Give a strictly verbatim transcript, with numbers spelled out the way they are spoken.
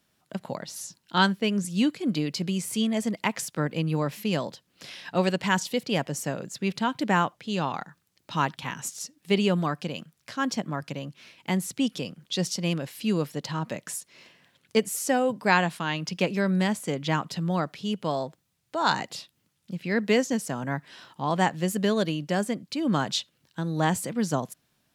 of course, on things you can do to be seen as an expert in your field. Over the past fifty episodes, we've talked about P R, podcasts, video marketing, content marketing, and speaking, just to name a few of the topics. It's so gratifying to get your message out to more people, but if you're a business owner, all that visibility doesn't do much unless it results